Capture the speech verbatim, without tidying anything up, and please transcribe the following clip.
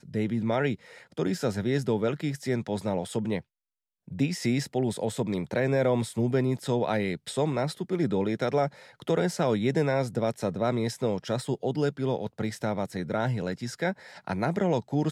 David Murray, ktorý sa s hviezdou veľkých cien poznal osobne. dé cé spolu s osobným trénerom, snúbenicou a jej psom nastúpili do lietadla, ktoré sa o jedenásť dvadsaťdva miestneho času odlepilo od pristávacej dráhy letiska a nabralo kurz